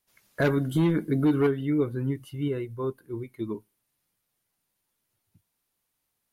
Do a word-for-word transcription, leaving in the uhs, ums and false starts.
I would give a good review of the new T V I bought a week ago.